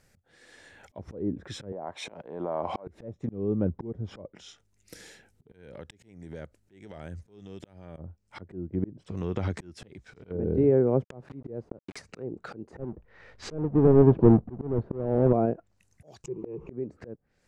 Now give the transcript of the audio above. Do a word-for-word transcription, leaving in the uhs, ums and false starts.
at forelske sig i aktier, eller holde fast i noget, man burde have solgt. Øh, og det kan egentlig være begge veje. Både noget, der har, har givet gevinst, og noget, der har givet tab. Men det er jo også bare, fordi det er så ekstremt kontant. Så er det det der med, hvis man begynder at sidde og overveje, åh, den der gevinst, der